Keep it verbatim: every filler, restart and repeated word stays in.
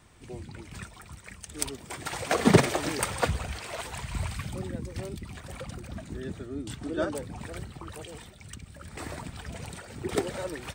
Bom, bom. Ini